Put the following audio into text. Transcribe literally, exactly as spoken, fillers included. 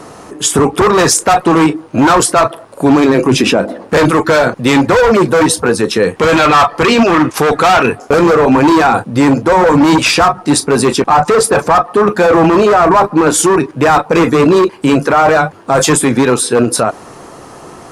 structurile statului n-au stat cu mâinile încrucișate. Pentru că din două mii doisprezece până la primul focar în România din două mii șaptesprezece atestă faptul că România a luat măsuri de a preveni intrarea acestui virus în țară.